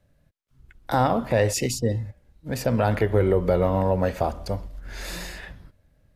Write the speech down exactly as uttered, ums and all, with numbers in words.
Ah, ok, sì, sì. Mi sembra anche quello bello, non l'ho mai fatto.